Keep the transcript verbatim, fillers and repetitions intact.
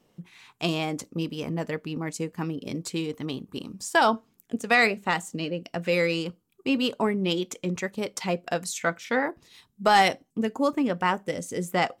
and maybe another beam or two coming into the main beam. So it's a very fascinating, a very maybe ornate, intricate type of structure. But the cool thing about this is that